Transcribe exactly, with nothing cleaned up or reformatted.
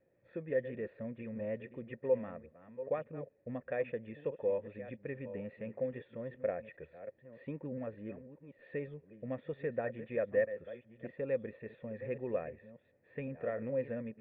sob a direção de um médico diplomado. quatro. Uma caixa de socorros e de previdência em condições práticas. cinco. Um asilo. seis. Uma sociedade de adeptos que celebre sessões regulares, sem entrar num exame